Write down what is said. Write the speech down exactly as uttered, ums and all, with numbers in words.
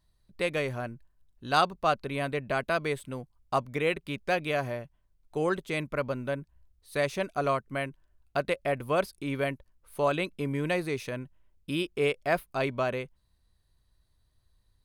ਕੀਤੇ ਗਏ ਹਨ, ਲਾਭਪਾਤਰੀਆਂ ਦੇ ਡਾਟਾਬੇਸ ਨੂੰ ਅਪਗ੍ਰੇਡ ਕੀਤਾ ਗਿਆ ਹੈ, ਕੋਲਡ ਚੇਨ ਪ੍ਰਬੰਧਨ, ਸੈਸ਼ਨ ਅਲਾਟਮੈਂਟ ਅਤੇ adverse event following immunisation E A F I ਬਾਰੇ